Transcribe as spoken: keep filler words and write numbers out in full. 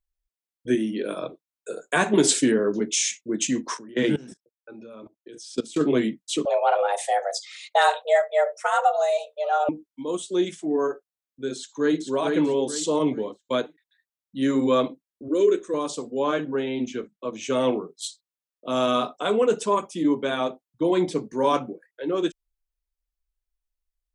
the uh, atmosphere which which you create. Mm-hmm. And um, it's uh, certainly certainly one of my favorites. Now you're you're probably you know mostly for this great rock great, and roll great, songbook, great. but you um, wrote across a wide range of of genres. Uh, I want to talk to you about going to Broadway. I know that